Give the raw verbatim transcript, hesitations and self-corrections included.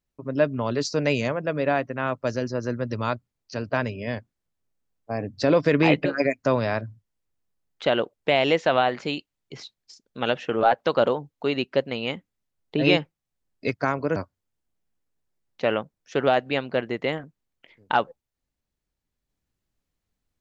तो मतलब नॉलेज तो नहीं है, मतलब मेरा इतना पजल्स वजल में दिमाग चलता नहीं है। पर चलो फिर भी अरे तो ट्राई करता हूँ यार। चलो पहले सवाल से ही इस मतलब शुरुआत तो करो, कोई दिक्कत नहीं है। ठीक नहीं, है। एक काम करो। चलो शुरुआत भी हम कर देते हैं अब।